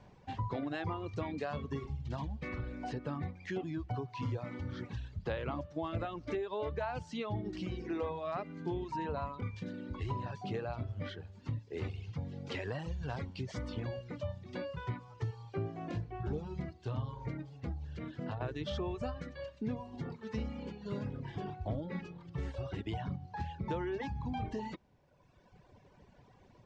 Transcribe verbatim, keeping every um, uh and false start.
qu'on aime en tant garder. Non, c'est un curieux coquillage, tel un point d'interrogation qui l'aura posé là. Et à quel âge? Et quelle est la question? Le temps a des choses à nous dire, on ferait bien de l'écouter.